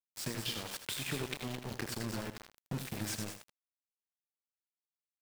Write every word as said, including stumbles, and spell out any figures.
Gesellschaft, Psychologie und Gesundheit und vieles mehr.